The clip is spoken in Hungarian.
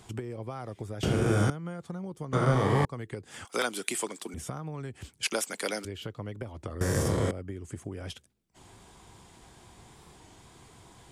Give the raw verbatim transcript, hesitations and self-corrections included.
B a várakozás nem mehet, hanem ott vannak dolgok, amiket az elemzők ki fognak tudni számolni, és lesznek elemzések, amik behatározzák a bé lufi fújást.